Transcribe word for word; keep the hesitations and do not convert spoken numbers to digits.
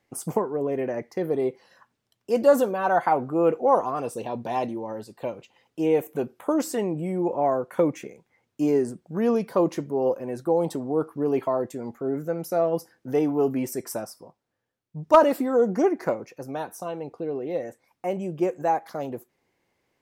sport-related activity, it doesn't matter how good or honestly how bad you are as a coach. If the person you are coaching is really coachable and is going to work really hard to improve themselves, they will be successful. But if you're a good coach, as Matt Simon clearly is, and you get that kind of